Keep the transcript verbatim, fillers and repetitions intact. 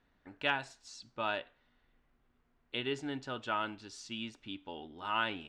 guests, but it isn't until John just sees people lying